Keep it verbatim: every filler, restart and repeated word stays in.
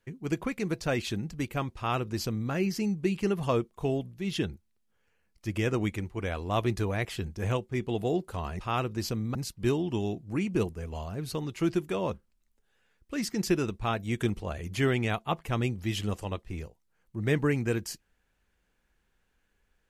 with a quick invitation to become part of this amazing beacon of hope called Vision. Together we can put our love into action to help people of all kinds part of this immense build or rebuild their lives on the truth of God. Please consider the part you can play during our upcoming Vision-a-thon appeal, remembering that it's